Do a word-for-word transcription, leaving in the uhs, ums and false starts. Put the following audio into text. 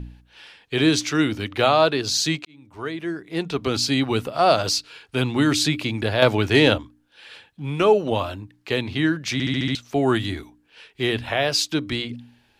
It is true that God is seeking greater intimacy with us than we're seeking to have with Him. No one can hear Jesus for you. It has to be